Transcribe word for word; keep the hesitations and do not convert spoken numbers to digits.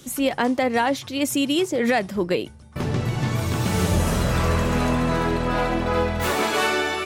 अंतर्राष्ट्रीय सीरीज रद्द हो गई।